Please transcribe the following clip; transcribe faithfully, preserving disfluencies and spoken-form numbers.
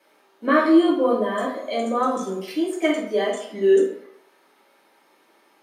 Mario Bonnard est mort d'une crise cardiaque le .